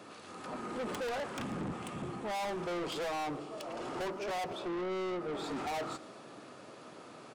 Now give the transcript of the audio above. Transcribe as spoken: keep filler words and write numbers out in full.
Report. Well, there's um, pork chops here, there's some hot